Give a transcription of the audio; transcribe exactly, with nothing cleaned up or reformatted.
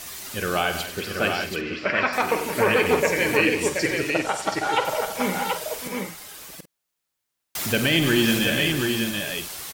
It arrives precisely. It arrives precisely. The main reason, the main reason, I